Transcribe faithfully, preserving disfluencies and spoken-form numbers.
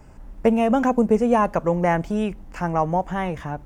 เป็นไงบ้างครับคุณพิชยากับโรงแรมที่ทางเรามอบให้ครับ